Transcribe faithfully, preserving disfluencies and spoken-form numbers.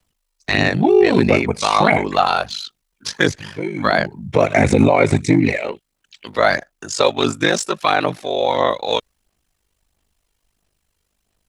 and Ooh, Bimini Bon Goulash. Right. But as a Liza Doolittle. Right. So was this the final four, or